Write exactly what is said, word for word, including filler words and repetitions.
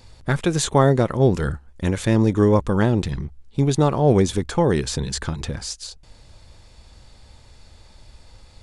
After the squire got older, and a family grew up around him, he was not always victorious in his contests.